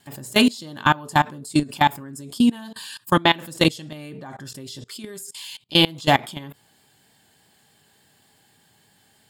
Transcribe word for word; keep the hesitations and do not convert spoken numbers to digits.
manifestation, I will tap into Catherine Zankina from Manifestation Babe, Doctor Stacia Pierce, and Jack Canfield.